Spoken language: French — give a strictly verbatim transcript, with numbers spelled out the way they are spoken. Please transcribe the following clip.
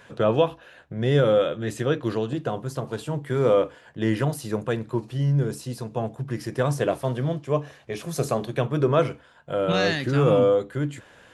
Ça peut avoir. Mais, euh, mais c'est vrai qu'aujourd'hui, tu as un peu cette impression que euh, les gens, s'ils n'ont pas une copine, euh, s'ils sont pas en couple, et cetera, c'est la fin du monde, tu vois. Et je trouve ça, c'est un truc un peu dommage euh, Ouais, que, clairement. euh, que tu